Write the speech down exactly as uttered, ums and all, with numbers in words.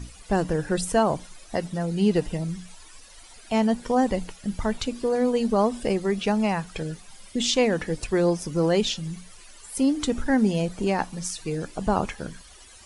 Feather herself had no need of him. An athletic and particularly well-favored young actor, who shared her thrills of elation, seemed to permeate the atmosphere about her.